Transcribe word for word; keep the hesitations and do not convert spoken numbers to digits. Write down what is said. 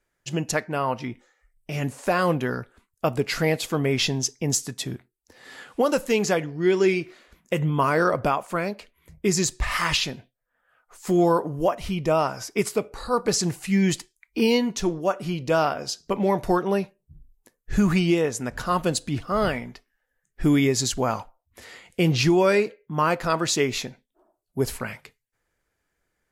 management technology and founder of the Transformations Institute. One of the things I really admire about Frank is his passion for what he does. It's the purpose infused into what he does, but more importantly, who he is and the confidence behind who he is as well. Enjoy my conversation with Frank.